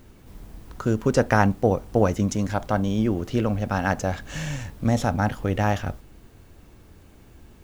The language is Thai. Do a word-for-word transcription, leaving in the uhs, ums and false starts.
คือผู้จัดการป่วยป่วยจริงๆครับตอนนี้อยู่ที่โรงพยาบาลอาจจะไม่สามารถคุยได้ครับ